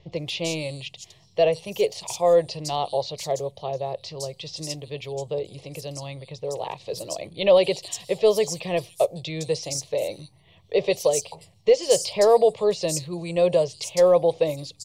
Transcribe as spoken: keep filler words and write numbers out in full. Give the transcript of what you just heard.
something changed, that I think it's hard to not also try to apply that to like just an individual that you think is annoying because their laugh is annoying. You know, like it's, it feels like we kind of do the same thing. If it's like, this is a terrible person who we know does terrible things